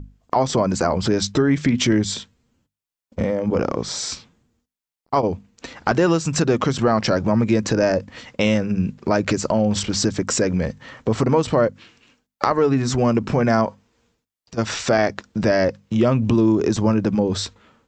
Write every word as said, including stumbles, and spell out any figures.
also on this album. So there's three features. And what else? Oh, I did listen to the Chris Brown track, but I'm gonna get into that in like its own specific segment. But for the most part, I really just wanted to point out the fact that Yung Bleu is one of the most